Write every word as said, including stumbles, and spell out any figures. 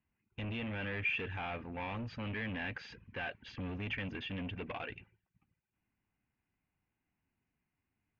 Indian runners should have long, slender necks that smoothly transition into the body.